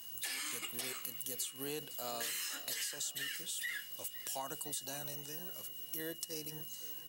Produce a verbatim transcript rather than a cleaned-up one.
Get rid, it gets rid of excess mucus, of particles down in there, of irritating